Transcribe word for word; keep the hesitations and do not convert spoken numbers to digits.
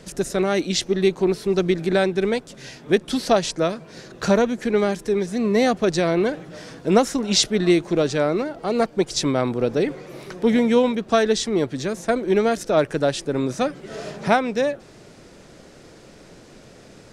İşte sanayi işbirliği konusunda bilgilendirmek ve TUSAŞ'la Karabük Üniversitemizin ne yapacağını, nasıl işbirliği kuracağını anlatmak için ben buradayım. Bugün yoğun bir paylaşım yapacağız. Hem üniversite arkadaşlarımıza hem de